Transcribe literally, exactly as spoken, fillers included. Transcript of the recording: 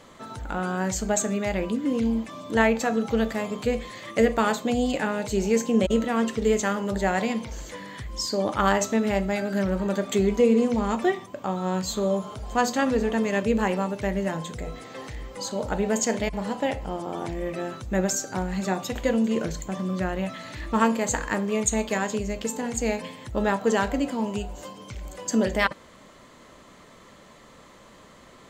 सुबह सभी मैं रेडी हुई हूँ। लाइट सा बिल्कुल रखा है क्योंकि इधर पास में ही चीज़ की नई ब्रांच खुली है जहाँ हम लोग जा रहे हैं। सो so, आज मैं बहन भाई को घर वालों को मतलब ट्रीट दे रही हूँ वहाँ पर। सो फर्स्ट टाइम विजिट है मेरा भी, भाई वहाँ पर पहले जा चुका है। सो so, अभी बस चल रहे हैं वहाँ पर और मैं बस हिजाब सेट करूँगी और उसके बाद हम लोग जा रहे हैं वहाँ। कैसा एम्बियंस है, क्या चीज़ है, किस तरह से है, वो मैं आपको जाके दिखाऊँगी। सो मिलते हैं।